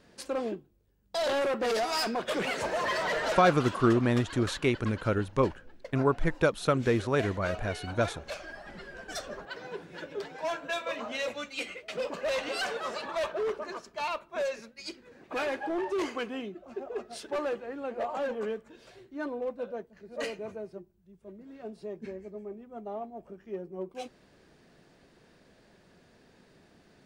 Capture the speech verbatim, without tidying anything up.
Five of the crew managed to escape in the cutter's boat and were picked up some days later by a passing vessel.